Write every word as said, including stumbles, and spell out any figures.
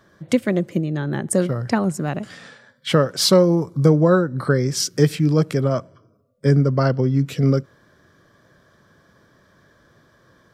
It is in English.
different opinion on that. So sure. Tell us about it. Sure. So the word grace, if you look it up in the Bible, you can look